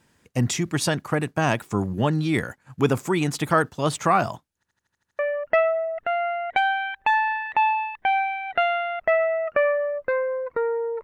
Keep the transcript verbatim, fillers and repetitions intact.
and two percent credit back for one year with a free Instacart Plus trial.